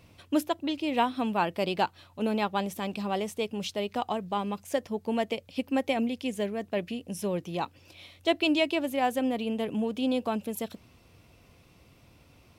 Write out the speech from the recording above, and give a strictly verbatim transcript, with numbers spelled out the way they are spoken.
मुस्तकबिल की राह हमवार करेगा। उन्होंने अफगानिस्तान के हवाले से एक मुश्तरका और बामकसद हुकूमत हिकमत अमली की ज़रूरत पर भी जोर दिया। जबकि इंडिया के वज़ीर आज़म नरेंद्र मोदी ने कॉन्फ्रेंस